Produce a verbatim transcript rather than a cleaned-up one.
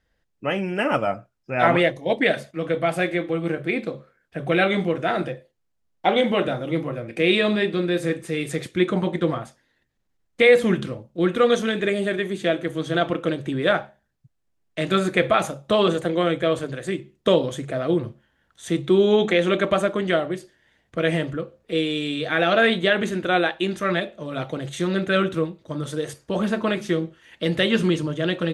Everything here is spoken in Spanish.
No hay nada. O sea, Había copias. Lo que pasa es que, vuelvo y repito, recuerda algo importante. Algo importante, algo importante. Que ahí es donde, donde se, se, se explica un poquito más. ¿Qué es Ultron? Ultron es una inteligencia artificial que funciona por conectividad. Entonces, ¿qué pasa? Todos están conectados entre sí, todos y cada uno. Si tú, que eso es lo que pasa con Jarvis, por ejemplo, eh, a la hora de Jarvis entrar a la intranet o la conexión entre Ultron, cuando se despoja esa conexión, entre ellos mismos ya no hay